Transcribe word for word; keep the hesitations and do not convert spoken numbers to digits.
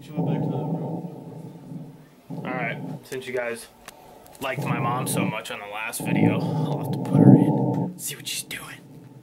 Alright, since you guys liked my mom so much on the last video, I'll have to put her in, see what she's doing.